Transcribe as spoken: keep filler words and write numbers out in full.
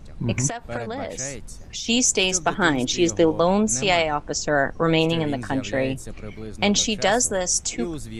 except for Liz. She stays behind. She's the lone C I A officer remaining in the country, and she does this to